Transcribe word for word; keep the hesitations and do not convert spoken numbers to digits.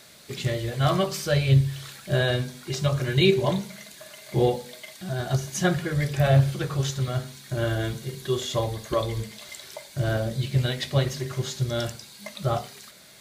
which edge. Now I'm not saying um, it's not going to need one, but uh, as a temporary repair for the customer, um, it does solve the problem. Uh, you can then explain to the customer that